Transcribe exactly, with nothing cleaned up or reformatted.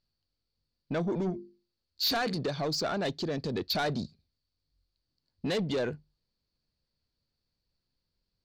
Na hudu, Chadi da Hausa ana kiranta da Chadi. Na biyar,